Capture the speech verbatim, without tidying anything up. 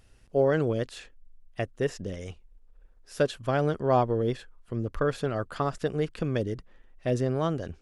or in which, at this day, such violent robberies from the person are constantly committed as in London.